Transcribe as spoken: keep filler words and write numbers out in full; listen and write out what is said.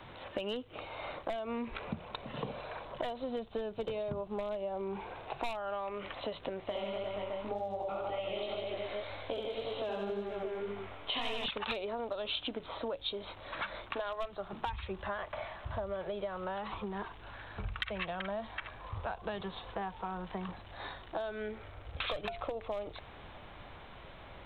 thingy. Um, this is just a video of my um, fire alarm system thing, more updated. It's um, changed completely. It hasn't got those stupid switches. Now it runs off a battery pack permanently down there, in that thing down there. That they're just there for other things. Um, it's got these cool points.